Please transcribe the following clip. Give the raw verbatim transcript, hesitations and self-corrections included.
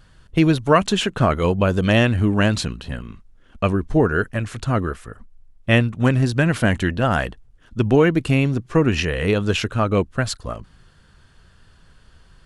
He was brought to Chicago by the man who ransomed him, a reporter and photographer. And when his benefactor died, the boy became the protégé of the Chicago Press Club.